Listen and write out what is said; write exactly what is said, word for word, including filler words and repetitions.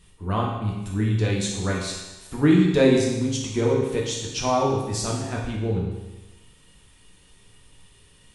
Grant me three days' grace, three days in which to go and fetch the child of this unhappy woman.